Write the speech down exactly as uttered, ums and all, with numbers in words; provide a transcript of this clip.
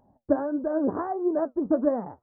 だんだんハイになってきたぜ。